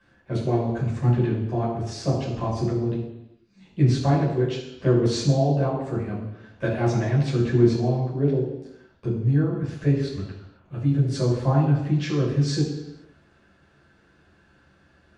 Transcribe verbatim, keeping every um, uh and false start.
as well confronted in thought with such a possibility, in spite of which there was small doubt for him that as an answer to his long riddle, the mere effacement of even so fine a feature of his